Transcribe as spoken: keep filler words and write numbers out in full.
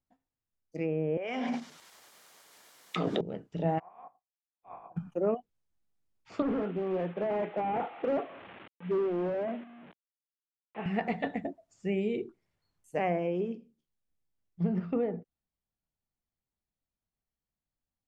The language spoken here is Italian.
tre, uno, due, tre, quattro, uno, due, tre, quattro, due, sì, sei, due,